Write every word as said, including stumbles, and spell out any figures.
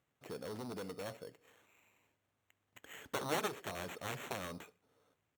I was in the demographic. But what if, guys, I found